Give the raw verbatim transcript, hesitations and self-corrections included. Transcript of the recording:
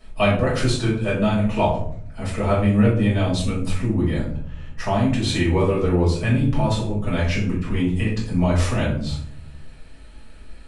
I breakfasted at nine o'clock after having read the announcement through again, trying to see whether there was any possible connection between it and my friends.